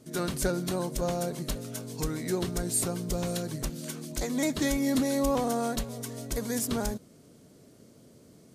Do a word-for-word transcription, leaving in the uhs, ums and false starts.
Don't tell nobody, or you're my somebody. Anything you may want, if it's mine.